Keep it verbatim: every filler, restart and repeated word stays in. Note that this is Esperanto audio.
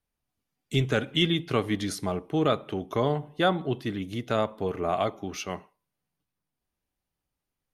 Inter ili troviĝis malpura tuko, jam utiligita por la akuŝo.